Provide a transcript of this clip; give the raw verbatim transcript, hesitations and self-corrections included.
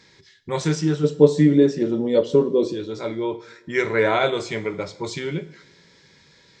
No sé si eso es posible, si eso es muy absurdo, si eso es algo irreal o si en verdad es posible,